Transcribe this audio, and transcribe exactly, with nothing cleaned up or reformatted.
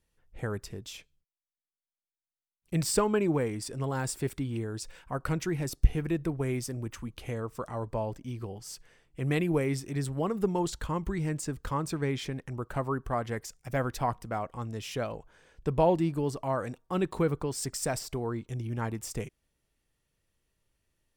heritage. In so many ways, in the last fifty years, our country has pivoted the ways in which we care for our bald eagles. In many ways, it is one of the most comprehensive conservation and recovery projects I've ever talked about on this show. The bald eagles are an unequivocal success story in the United States.